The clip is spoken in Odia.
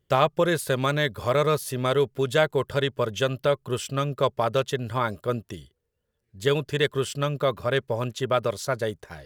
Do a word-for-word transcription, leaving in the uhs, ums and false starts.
ତା'ପରେ ସେମାନେ ଘରର ସୀମାରୁ ପୂଜା କୋଠରୀ ପର୍ଯ୍ୟନ୍ତ କୃଷ୍ଣଙ୍କ ପାଦଚିହ୍ନ ଆଙ୍କନ୍ତି, ଯେଉଁଥିରେ କୃଷ୍ଣଙ୍କ ଘରେ ପହଞ୍ଚିବା ଦର୍ଶାଯାଇଥାଏ ।